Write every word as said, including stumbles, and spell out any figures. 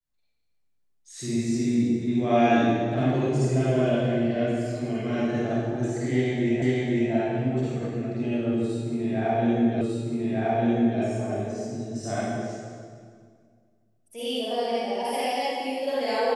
Sí, sí, igual, tampoco es que la guaracaneja es como el mate, tampoco es que hidrate mucho porque no tiene los minerales ni las sales necesarias.